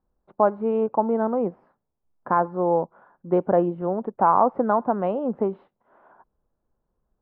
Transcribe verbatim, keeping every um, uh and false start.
Pode ir combinando isso. Caso dê pra ir junto e tal. Se não também, vocês